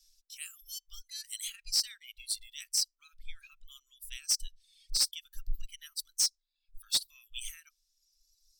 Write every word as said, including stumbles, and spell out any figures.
Cowabunga and happy Saturday, dudes and dudettes. Rob here, hopping on real fast to just give a couple quick announcements. First of all, we had